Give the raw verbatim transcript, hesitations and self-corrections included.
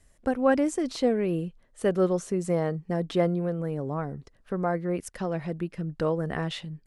"But what is it, chérie?" said little Suzanne, now genuinely alarmed, for Marguerite's color had become dull and ashen.